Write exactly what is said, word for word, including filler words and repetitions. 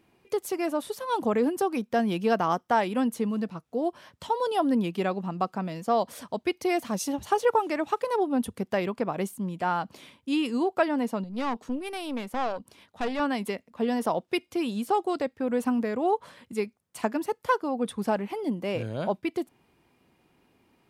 측에서 수상한 거래 흔적이 있다는 얘기가 나왔다 이런 질문을 받고 터무니없는 얘기라고 반박하면서 업비트의 다시 사실관계를 확인해보면 좋겠다 이렇게 말했습니다. 이 의혹 관련해서는요, 국민의힘에서 관련한 이제 관련해서 업비트 이서구 대표를 상대로 이제 자금 세탁 의혹을 조사를 했는데 네. 업비트